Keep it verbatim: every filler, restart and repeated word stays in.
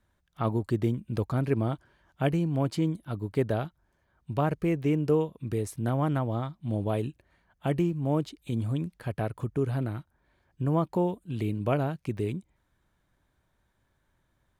ᱟᱹᱜᱩ ᱠᱤᱫᱟᱹᱧ ᱫᱚᱠᱟᱱ ᱨᱮᱢᱟ ᱟᱹᱰᱤ ᱢᱚᱸᱡᱤᱧ ᱟᱹᱜᱩ ᱠᱮᱫᱟ ᱾ ᱵᱟᱨᱯᱮ ᱫᱤᱱ ᱫᱚ ᱵᱮᱥ ᱱᱟᱣᱟ ᱱᱟᱣᱟ ᱢᱳᱵᱟᱭᱤᱞ ᱟᱹᱰᱤ ᱢᱚᱸᱡ ᱤᱧᱦᱚᱧ ᱠᱷᱟᱴᱟᱨ ᱠᱷᱩᱴᱩᱨ ᱦᱟᱱᱟ ᱱᱟᱣᱟ ᱠᱚ ᱞᱤᱱ ᱵᱟᱲᱟ ᱠᱤᱫᱟᱹᱧ